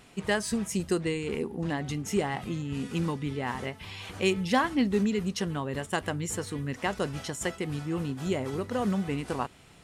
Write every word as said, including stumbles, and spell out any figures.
sul sito di un'agenzia immobiliare e già nel duemiladiciannove era stata messa sul mercato a diciassette milioni di euro, però non viene trovata